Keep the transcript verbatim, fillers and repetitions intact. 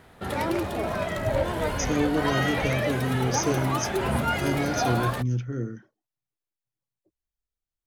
So when I look at her in those scenes, I'm also looking at her.